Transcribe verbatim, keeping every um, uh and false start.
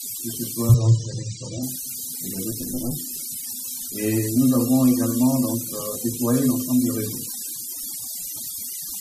que ce soit dans les restaurants et les restaurants. Et nous avons également donc, déployé l'ensemble du réseau.